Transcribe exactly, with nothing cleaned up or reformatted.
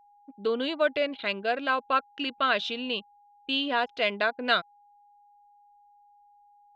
दोनूय वटेन हँगर लावपाक क्लिपां आशिल्लीं तीं ह्या स्टँडाक ना.